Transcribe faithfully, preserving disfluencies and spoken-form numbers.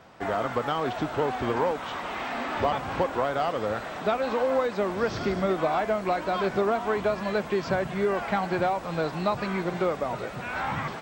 They got him, but now he's too close to the ropes. Bottom foot right out of there. That is always a risky move. I don't like that. If the referee doesn't lift his head, you're counted out, and there's nothing you can do about it.